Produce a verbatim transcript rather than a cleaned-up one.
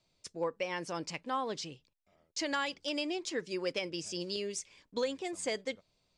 Sport bans on technology. Tonight, in an interview with N B C News, Blinken said the